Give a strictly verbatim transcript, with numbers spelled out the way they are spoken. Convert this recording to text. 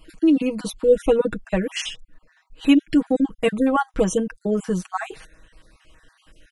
if we leave this poor fellow to perish, him to whom everyone present owes his life?